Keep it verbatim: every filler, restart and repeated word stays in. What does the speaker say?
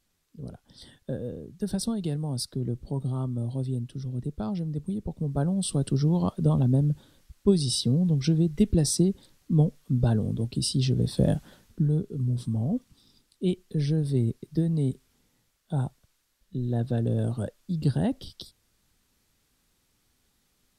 Voilà. Euh, de façon également à ce que le programme revienne toujours au départ, je vais me débrouiller pour que mon ballon soit toujours dans la même position. Donc je vais déplacer mon ballon. Donc ici je vais faire le mouvement et je vais donner à la valeur Y